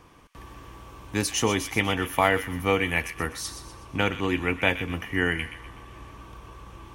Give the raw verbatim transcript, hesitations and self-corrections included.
This choice came under fire from voting experts, notably Rebecca McCreary.